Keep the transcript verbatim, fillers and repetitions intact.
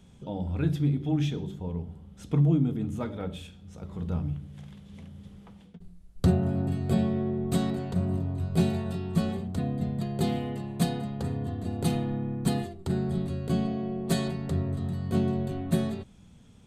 o rytmie i pulsie utworu. Spróbujmy więc zagrać z akordami.